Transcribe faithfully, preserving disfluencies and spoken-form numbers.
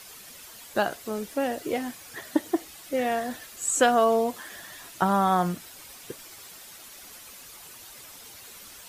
That was it, yeah. Yeah. So, um,